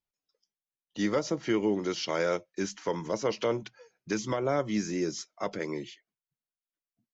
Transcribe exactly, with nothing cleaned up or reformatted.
Die Wasserführung des Shire ist vom Wasserstand des Malawisees abhängig.